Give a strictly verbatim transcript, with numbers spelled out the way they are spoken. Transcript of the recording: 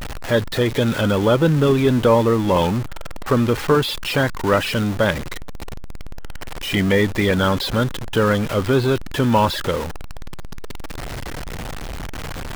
had taken an eleven million dollar loan from the First Czech Russian Bank. She made the announcement during a visit to Moscow.